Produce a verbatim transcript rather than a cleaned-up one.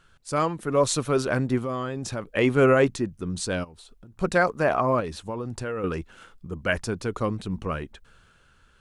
Some philosophers and divines have evirated themselves, and put out their eyes voluntarily, the better to contemplate.